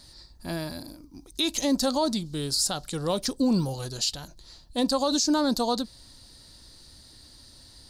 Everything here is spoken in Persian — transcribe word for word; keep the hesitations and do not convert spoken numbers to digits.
یک انتقادی به سبک راک اون موقع داشتن. انتقادشون هم انتقاد